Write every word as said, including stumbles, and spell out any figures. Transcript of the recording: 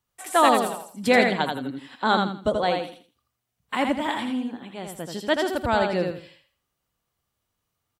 So Jared has them. Um, but like, I but that I mean, I guess that's just that's just the product of